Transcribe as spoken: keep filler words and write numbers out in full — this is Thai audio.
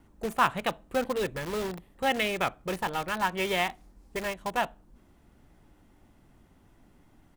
กูฝากให้กับเพื่อนคนอื่นไหมมึงเพื่อนในแบบบริษัทเราน่ารักเยอะแยะยังไงเขาแบบ